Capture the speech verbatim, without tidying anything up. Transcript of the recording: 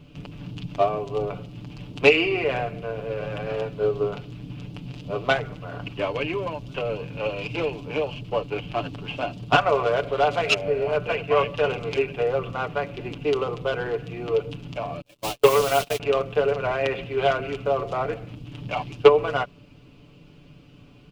of uh, me and, uh, and of, uh, of McNamara. Yeah, well, you won't, uh, uh, he'll, he'll support this one hundred percent. I know that, but I think, if, I think you ought to tell him the details, and I think that he'd feel a little better if you uh, yeah, told him, and I think you ought to tell him, and I asked you how you felt about it. Yeah. You told me, and I